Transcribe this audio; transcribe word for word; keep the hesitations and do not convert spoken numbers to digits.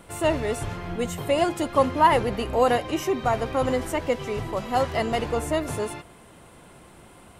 Service, which failed to comply with the order issued by the Permanent Secretary for Health and Medical Services